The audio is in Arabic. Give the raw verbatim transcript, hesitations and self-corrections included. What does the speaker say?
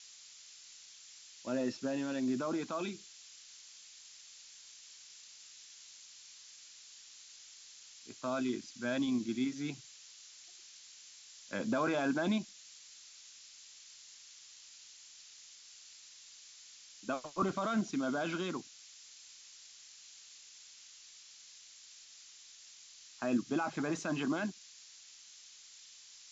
ولا اسباني ولا انجليزي، دوري ايطالي؟ ايطالي، اسباني، انجليزي، آه، دوري الماني؟ دوري فرنسي، ما بقاش غيره. حلو، بيلعب في باريس سان جيرمان؟